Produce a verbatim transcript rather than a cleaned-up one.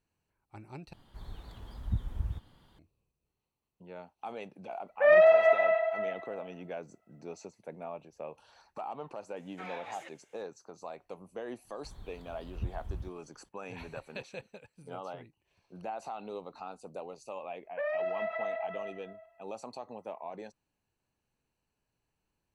An untapped. Yeah, I mean, I'm impressed that. I mean, of course, I mean, you guys do assistive technology, so, but I'm impressed that you even know what haptics is, because like the very first thing that I usually have to do is explain the definition. You know, like right. That's how new of a concept that was. So, like at, at one point, I don't even, unless I'm talking with an audience.